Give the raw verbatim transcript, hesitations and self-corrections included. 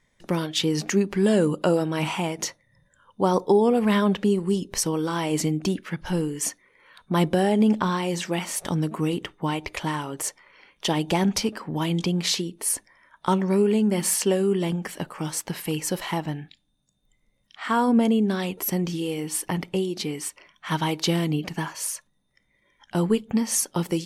Branches droop low o'er my head, while all around me weeps or lies in deep repose. My burning eyes rest on the great white clouds, gigantic winding sheets, unrolling their slow length across the face of heaven. How many nights and years and ages have I journeyed thus, a witness of the